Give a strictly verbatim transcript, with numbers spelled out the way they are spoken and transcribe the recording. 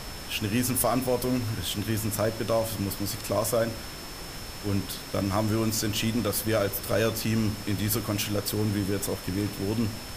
Das ist eine Riesenverantwortung, das ist ein Riesenzeitbedarf, das muss man sich klar sein. Und dann haben wir uns entschieden, dass wir als Dreierteam in dieser Konstellation, wie wir jetzt auch gewählt wurden,